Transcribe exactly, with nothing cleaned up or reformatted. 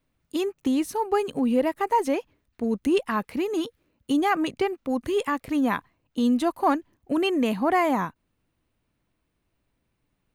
ᱤᱧ ᱛᱤᱥᱦᱚᱸ ᱵᱟᱹᱧ ᱩᱭᱦᱟᱹᱨ ᱟᱠᱟᱫᱟ ᱡᱮ ᱯᱩᱛᱷᱤ ᱟᱠᱷᱨᱤᱧᱤᱡ ᱤᱧᱟᱹᱜ ᱢᱤᱫᱴᱟᱝ ᱯᱩᱛᱷᱤᱭ ᱟᱹᱠᱷᱨᱤᱧᱟ ᱤᱧ ᱡᱚᱠᱷᱚᱱ ᱩᱱᱤᱧ ᱱᱮᱦᱚᱨ ᱟᱭᱟ ᱾